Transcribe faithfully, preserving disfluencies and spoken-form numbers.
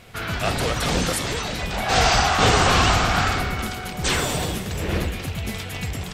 あとは頼んだぞ。